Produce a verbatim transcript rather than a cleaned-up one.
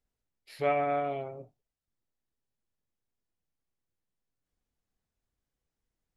ف